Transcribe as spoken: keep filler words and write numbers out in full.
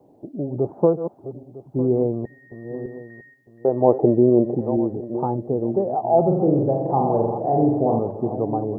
The first being the more convenient to use time saving, all the things that come with any form of digital money